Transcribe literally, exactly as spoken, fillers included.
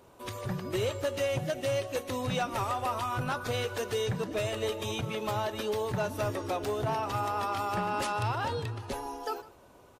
देख देख देख तू यहाँ वहाँ न फेंक, देख फैलेगी बीमारी, होगा सबका बुरा हाल।